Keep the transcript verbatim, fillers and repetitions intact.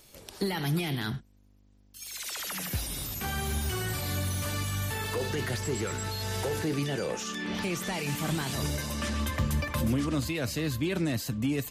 La mañana. COPE Castellón, COPE Vinaroz. Estar informado. Muy buenos días, es viernes diez